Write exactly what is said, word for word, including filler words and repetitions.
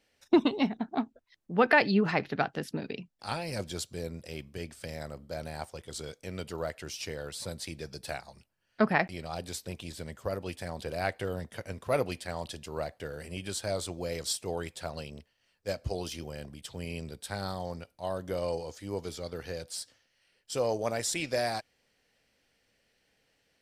Yeah. What got you hyped about this movie? I have just been a big fan of Ben Affleck as a in the director's chair since he did The Town. Okay. You know, I just think he's an incredibly talented actor and inc- incredibly talented director, and he just has a way of storytelling that pulls you in between The Town, Argo, a few of his other hits. So when I see that,